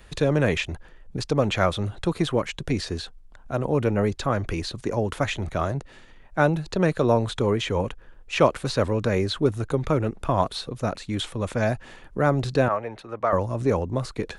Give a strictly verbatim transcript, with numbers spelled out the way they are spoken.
determination, Mister Munchausen took his watch to pieces, an ordinary timepiece of the old-fashioned kind, and, to make a long story short, shot for several days with the component parts of that useful affair rammed down into the barrel of the old musket.